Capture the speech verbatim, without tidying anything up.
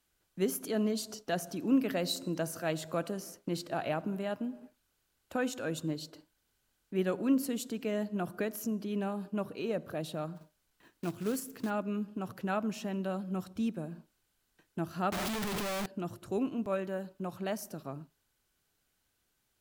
Wisst ihr nicht, dass die Ungerechten das Reich Gottes nicht ererben werden? Täuscht euch nicht. Weder Unzüchtige, noch Götzendiener, noch Ehebrecher, noch Lustknaben, noch Knabenschänder, noch Diebe, noch Habgierige, noch Trunkenbolde, noch Lästerer